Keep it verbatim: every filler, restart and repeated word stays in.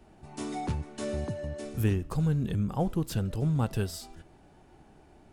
Willkommen im Autozentrum Mathis.